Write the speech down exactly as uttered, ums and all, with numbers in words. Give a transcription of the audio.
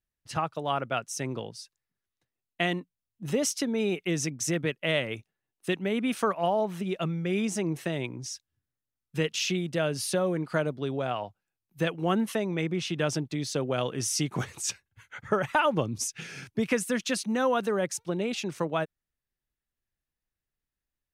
talk a lot about singles. And this to me is exhibit A, that maybe for all the amazing things that she does so incredibly well, that one thing maybe she doesn't do so well is sequence her albums, because there's just no other explanation for why